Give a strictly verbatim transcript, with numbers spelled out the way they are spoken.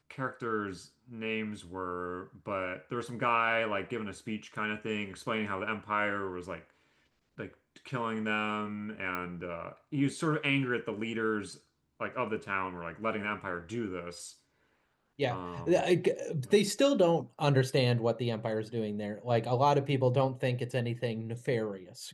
characters' names were, but there was some guy like giving a speech kind of thing, explaining how the Empire was like like killing them, and uh, he was sort of angry at the leaders like of the town were like letting the Empire do this. Yeah, Um, I- they still don't understand what the Empire's doing there. Like a lot of people don't think it's anything nefarious